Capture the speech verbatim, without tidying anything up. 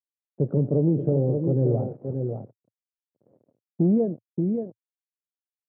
de compromiso con el bar. Con el bar. Si bien, si bien